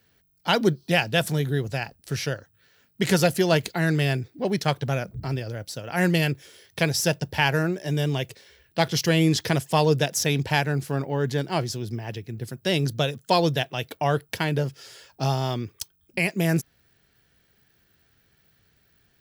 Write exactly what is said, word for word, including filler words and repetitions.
I would, yeah, definitely agree with that for sure. Because I feel like Iron Man, well, we talked about it on the other episode. Iron Man kind of set the pattern, and then like Doctor Strange kind of followed that same pattern for an origin. Obviously, it was magic and different things, but it followed that like arc kind of. Um, Ant-Man.